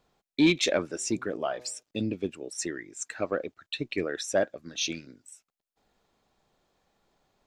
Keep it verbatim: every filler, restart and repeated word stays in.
Each of the Secret Life's individual series cover a particular set of machines.